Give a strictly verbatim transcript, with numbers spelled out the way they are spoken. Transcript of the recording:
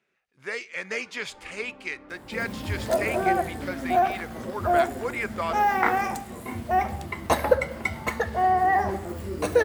They and they just take it. The Jets just take it because they need a quarterback. What do you thought?